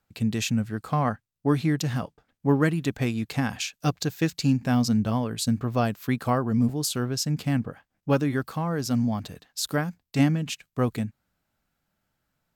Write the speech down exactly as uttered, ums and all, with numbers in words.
condition of your car, we're here to help. We're ready to pay you cash, up to fifteen thousand dollars, and provide free car removal service in Canberra. Whether your car is unwanted, scrapped, damaged, broken,